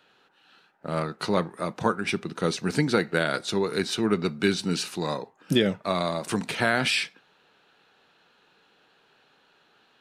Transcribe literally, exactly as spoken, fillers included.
uh, collab- uh, partnership with the customer, things like that. So it's sort of the business flow. Yeah. Uh, from cash